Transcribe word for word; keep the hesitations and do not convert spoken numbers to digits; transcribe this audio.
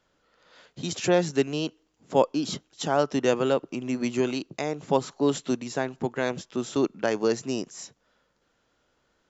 he stressed the need for each child to develop individually and for schools to design programmes to suit diverse needs